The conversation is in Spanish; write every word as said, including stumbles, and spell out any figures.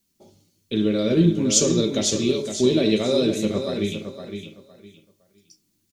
El verdadero impulsor del caserío fue la llegada del ferrocarril.